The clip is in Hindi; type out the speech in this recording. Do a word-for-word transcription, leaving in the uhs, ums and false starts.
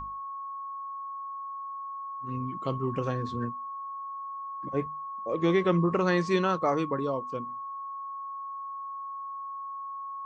कंप्यूटर साइंस में भाई, क्योंकि कंप्यूटर साइंस ही ना काफी बढ़िया ऑप्शन है।